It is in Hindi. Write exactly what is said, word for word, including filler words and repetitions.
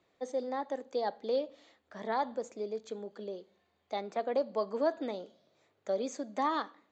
असेल ना तर ते आपले घरात बसलेले चिमुकले त्यांच्याकडे बघवत नाही तरीसुद्धा